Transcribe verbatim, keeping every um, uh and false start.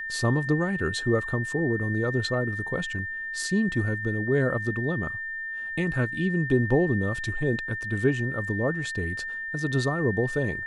Some of the writers who have come forward on the other side of the question seem to have been aware of the dilemma, and have even been bold enough to hint at the division of the larger states as a desirable thing.